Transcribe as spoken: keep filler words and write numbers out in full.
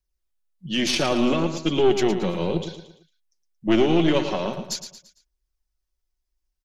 You shall love the Lord your God with all your heart,